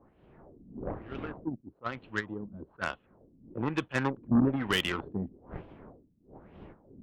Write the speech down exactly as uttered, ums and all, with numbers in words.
You're listening to Science Radio S F, an independent community radio station.